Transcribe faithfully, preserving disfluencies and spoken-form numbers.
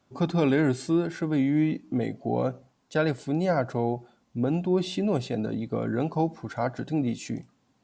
科特雷尔斯是位于美国加利福尼亚州门多西诺县的一个人口普查指定地区。